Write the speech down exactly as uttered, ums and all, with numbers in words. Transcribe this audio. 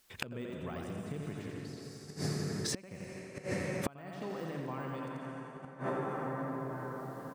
amid rising temperatures. Second, financial and environmental